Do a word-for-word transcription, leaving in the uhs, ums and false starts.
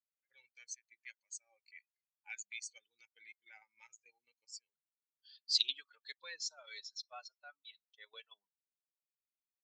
Preguntar si a ti te ha pasado que has visto alguna película más de una ocasión. Sí, yo creo que pues a veces pasa también que bueno,